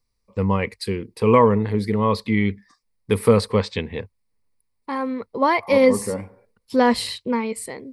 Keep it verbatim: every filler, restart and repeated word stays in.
the mic to to Lauren, who's going to ask you the first question here. Um, what is oh, okay. flush niacin?